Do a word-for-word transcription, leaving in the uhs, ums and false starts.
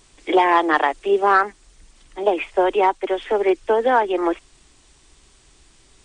la narrativa, la historia, pero sobre todo hay emociones